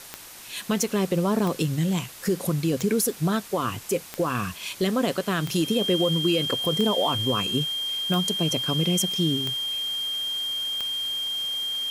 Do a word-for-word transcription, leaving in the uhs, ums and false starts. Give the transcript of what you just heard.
มันจะกลายเป็นว่าเราเองนั่นแหละคือคนเดียวที่รู้สึกมากกว่าเจ็บกว่าและเมื่อไหร่ก็ตามทีที่ยังไปวนเวียนกับคนที่เราอ่อนไหวน้องจะไปจากเขาไม่ได้สักที